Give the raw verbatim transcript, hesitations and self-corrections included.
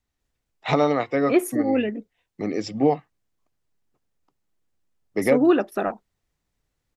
هل انا ايه محتاجك السهولة من دي؟ من اسبوع؟ بجد؟ سهولة بصراحة.